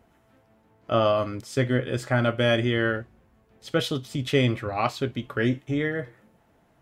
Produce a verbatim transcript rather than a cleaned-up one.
Um, Sigrid is kind of bad here. Specialty change Ross would be great here.